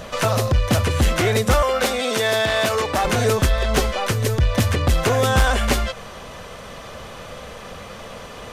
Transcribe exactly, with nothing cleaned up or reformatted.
Ìrìn tó ń rìn yẹn ló pa mí o.